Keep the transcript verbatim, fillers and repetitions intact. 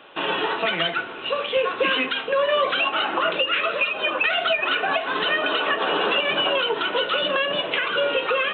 Funny, I... Okay, yeah. No, no. Okay, I hear you. I hear you. Mommy, okay, Mommy is talking to Daddy.